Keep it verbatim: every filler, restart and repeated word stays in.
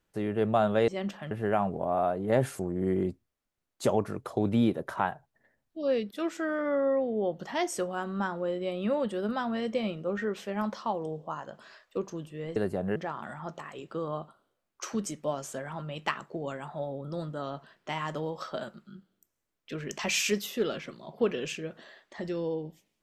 至于这漫威，先真是让我也属于脚趾抠地的看。对，就是我不太喜欢漫威的电影，因为我觉得漫威的电影都是非常套路化的，就主角这简直长，然后打一个初级 boss，然后没打过，然后弄得大家都很，就是他失去了什么，或者是他就